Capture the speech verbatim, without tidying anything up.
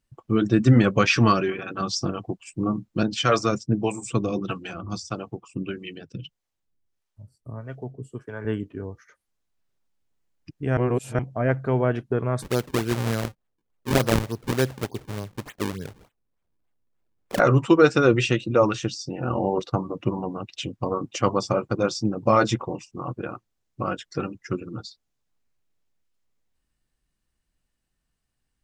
Böyle dedim ya, başım ağrıyor yani hastane kokusundan. Ben şarj aletini bozulsa da alırım ya. Hastane kokusunu duymayayım yeter. Hastane kokusu finale gidiyor. Ya Rosem ayakkabı bağcıklarına asla çözülmüyor. Buradan rutubet kokusunu hiç duymuyor. Ya rutubete de bir şekilde alışırsın ya. O ortamda durmamak için falan çaba sarf edersin de bağcık olsun abi ya. Bağcıklarım hiç çözülmez.